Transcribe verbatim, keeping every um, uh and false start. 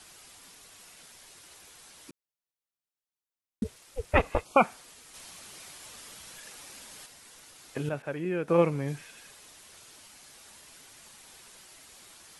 El Lazarillo de Tormes.